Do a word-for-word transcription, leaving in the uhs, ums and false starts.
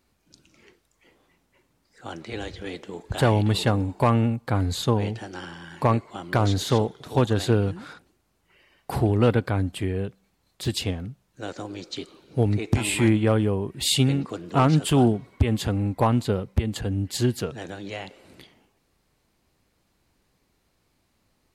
在我们想光感受、光感受或者是苦乐的感觉之前，我们必须要有心安住，变成观者，变成知者。